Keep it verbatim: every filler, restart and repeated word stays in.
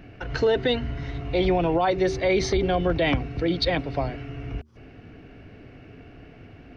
clipping, and you want to write this A C number down for each amplifier.